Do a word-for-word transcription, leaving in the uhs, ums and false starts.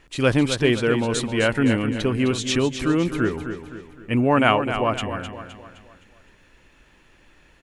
She let him stay there most of the afternoon till he was chilled through and through and worn out with watching her.